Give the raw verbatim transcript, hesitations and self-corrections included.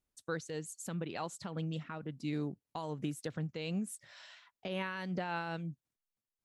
versus somebody else telling me how to do all of these different things. And um,